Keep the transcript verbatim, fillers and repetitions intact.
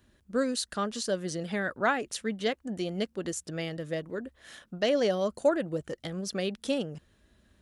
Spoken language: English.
Bruce, conscious of his inherent rights, rejected the iniquitous demand of Edward. Baliol accorded with it and was made king.